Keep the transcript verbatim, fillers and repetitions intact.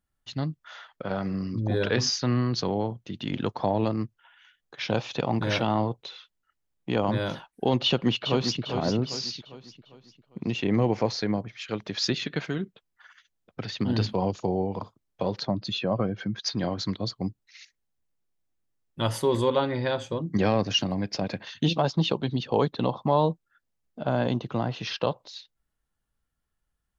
rechnen. Ähm, gut Ja, essen, so die, die lokalen Geschäfte ja, angeschaut. Ja, ja. und ich habe mich größtenteils, nicht immer, aber fast immer, habe ich mich relativ sicher gefühlt. Aber ich meine, das Hm. war vor bald zwanzig Jahre, fünfzehn Jahre ist um das rum. Ach so, so lange her schon? Ja, das ist schon eine lange Zeit her. Ich weiß nicht, ob ich mich heute nochmal äh, in die gleiche Stadt